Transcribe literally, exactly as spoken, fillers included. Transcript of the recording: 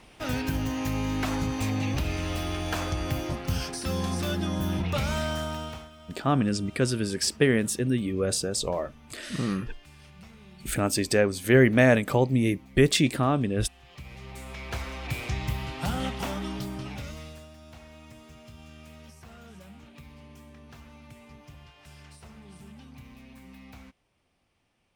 Communism because of his experience in the U S S R. Hmm. Fiance's dad was very mad and called me a bitchy communist.